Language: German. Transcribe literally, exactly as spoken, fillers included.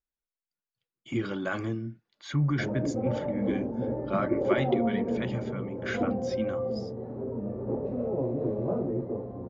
Ihre langen, zugespitzten Flügel ragen weit über den fächerförmigen Schwanz hinaus.